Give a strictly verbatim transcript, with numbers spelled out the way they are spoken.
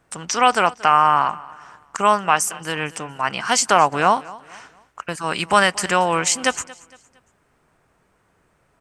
좀 줄어들었다. 그런 말씀들을 좀 많이 하시더라고요. 그래서 이번에 들여올 신제품